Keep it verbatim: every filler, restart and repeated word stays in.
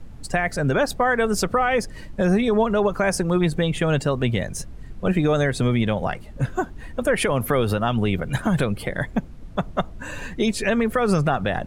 tax. And the best part of the surprise is that you won't know what classic movie is being shown until it begins. What if you go in there, it's a movie you don't like? If they're showing Frozen, I'm leaving. I don't care. Each, I mean, Frozen's not bad.